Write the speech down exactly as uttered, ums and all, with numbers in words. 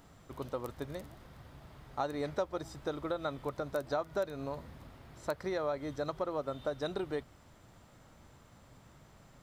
ಕೊಡ್ತಾ ಬರ್ತೀನಿ. ಆದರೆ ಎಂಥ ಪರಿಸ್ಥಿತಿಯಲ್ಲೂ ಕೂಡ ನಾನು ಕೊಟ್ಟಂಥ ಜವಾಬ್ದಾರಿಯನ್ನು ಸಕ್ರಿಯವಾಗಿ ಜನಪರವಾದಂಥ ಜನರು ಬೇಕು